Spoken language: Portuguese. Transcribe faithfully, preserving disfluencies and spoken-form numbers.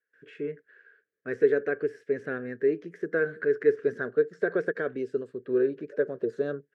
Oxi. Mas você já tá com esses pensamentos aí? Que que você tá com esse com esse pensamento? Por que que você tá com essa cabeça no futuro aí? Que que tá acontecendo?